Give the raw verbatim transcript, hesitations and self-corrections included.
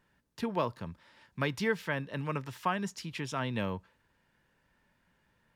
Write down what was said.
to welcome my dear friend and one of the finest teachers I know,